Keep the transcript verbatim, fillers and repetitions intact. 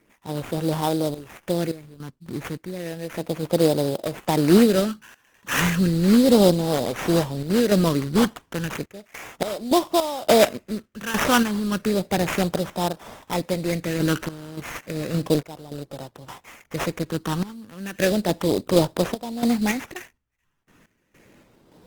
A veces les hablo de historias y me dice, tía, ¿de dónde saca esa historia? Y yo le digo, está el libro, es un libro, no, sí, es un libro, Moby Dick, no sé qué. Eh, busco eh, razones y motivos para siempre estar al pendiente de lo que es eh, inculcar la literatura. Yo sé que tú también, una pregunta, ¿tu, tu esposa también es maestra?